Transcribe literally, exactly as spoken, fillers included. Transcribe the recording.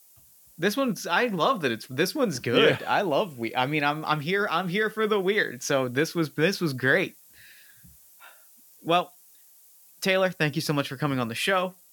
This one's, I love that it's, this one's good. Yeah. I love, we, I mean, I'm, I'm here, I'm here for the weird. So this was, this was great. Well, Taylor, thank you so much for coming on the show.